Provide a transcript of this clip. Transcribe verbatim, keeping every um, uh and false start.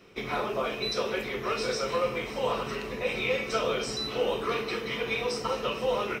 Powered by Intel Pentium processor for only four hundred eighty-eight dollars. More great computer deals under four hundred dollars.